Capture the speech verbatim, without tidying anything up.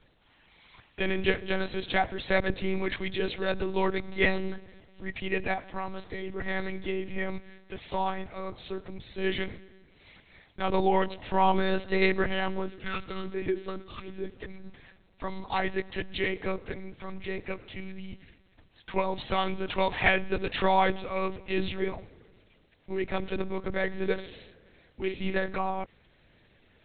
Then in Genesis chapter seventeen, which we just read, the Lord again repeated that promise to Abraham and gave him the sign of circumcision. Now the Lord's promise to Abraham was passed on to his son Isaac, and from Isaac to Jacob, and from Jacob to the twelve sons, the twelve heads of the tribes of Israel. When we come to the book of Exodus, we see that God